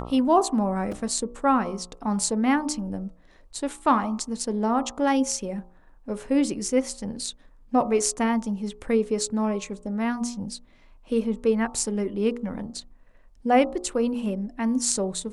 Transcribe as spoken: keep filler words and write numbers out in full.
He was, moreover, surprised, on surmounting them, to find that a large glacier, of whose existence, notwithstanding his previous knowledge of the mountains, he had been absolutely ignorant, lay between him and the source of